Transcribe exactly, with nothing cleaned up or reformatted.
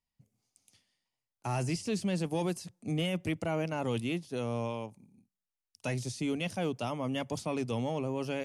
A zistili sme, že vôbec nie je pripravená rodiť, takže si ju nechajú tam a mňa poslali domov, lebo že